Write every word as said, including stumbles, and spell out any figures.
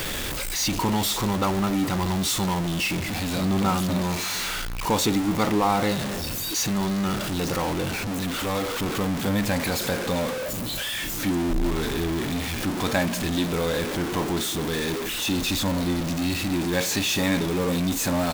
si conoscono da una vita ma non sono amici, esatto, non hanno cose di cui parlare se non le droghe. Probabilmente anche l'aspetto più, eh, più potente del libro è proprio questo, dove ci, ci sono di, di, di diverse scene dove loro iniziano a